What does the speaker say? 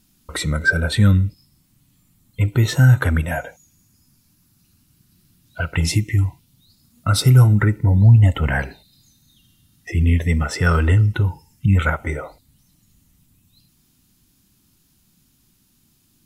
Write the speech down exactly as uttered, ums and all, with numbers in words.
Próxima exhalación, empezá a caminar. Al principio, hacelo a un ritmo muy natural, sin ir demasiado lento ni rápido.